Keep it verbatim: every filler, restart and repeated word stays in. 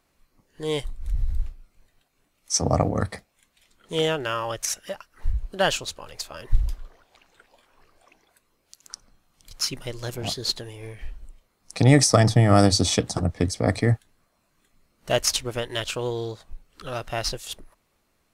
Yeah. It's a lot of work. Yeah, no, it's... Yeah, the natural spawning's fine. You can see my lever oh. system here. Can you explain to me why there's a shit ton of pigs back here? That's to prevent natural uh, passive